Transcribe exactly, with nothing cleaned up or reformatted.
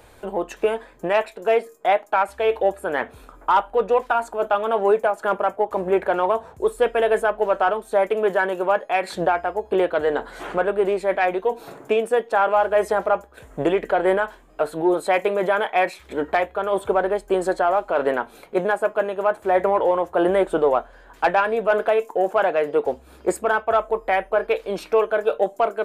हो चुके हैं। नेक्स्ट गाइस ऐप टास्क का एक ऑप्शन है, आपको जो टास्क बताऊंगा ना वही टास्क यहाँ पर आपको कंप्लीट करना होगा। उससे पहले कैसे आपको बता रहा हूँ, सेटिंग में जाने के बाद एड्स डाटा को क्लियर कर देना, मतलब कि रीसेट आईडी को तीन से चार बार गाइस यहाँ पर आप डिलीट कर देना। सेटिंग में जाना, एड्स टाइप करना, उसके बाद गाइस तीन से चार बार कर देना। इतना सब करने के बाद फ्लाइट मोड ऑन ऑफ कर लेना एक सौ दो बार। अडानी वन का एक ऑफर है गाइस, देखो इस पर यहाँ पर आपको टैप करके इंस्टॉल करके ऊपर